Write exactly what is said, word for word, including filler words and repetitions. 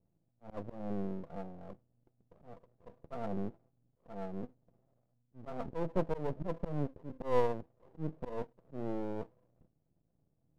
uh, when uh, uh, um, um, that basically was helping people, people to